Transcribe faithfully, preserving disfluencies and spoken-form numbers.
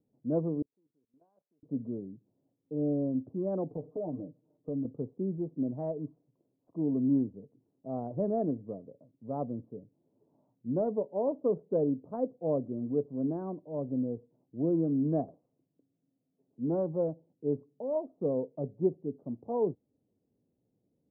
Never received his master's degree in piano performance from the prestigious Manhattan School of Music. Uh, him and his brother, Robinson. Nerva also studied pipe organ with renowned organist William Ness. Nerva is also a gifted composer.